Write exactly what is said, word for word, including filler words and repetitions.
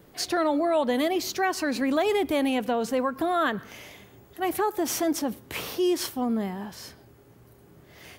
external world, and any stressors related to any of those, they were gone. And I felt this sense of peacefulness.